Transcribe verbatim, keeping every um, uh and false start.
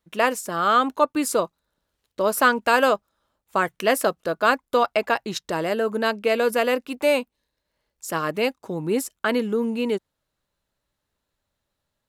म्हटल्यार सामको पिसो. तो सांगतालो फाटल्या सप्तकांत तो एका इश्टाल्या लग्नाक गेलो जाल्यार कितें, सादें खोमीस आनी लुंगी न्हे